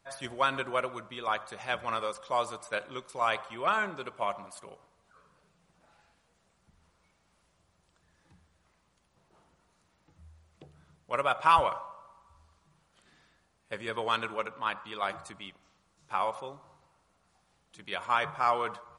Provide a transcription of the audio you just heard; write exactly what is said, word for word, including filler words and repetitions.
you've wondered what it would be like to have one of those closets that looks like you own the department store. What about power? Have you ever wondered what it might be like to be powerful? To be a high-powered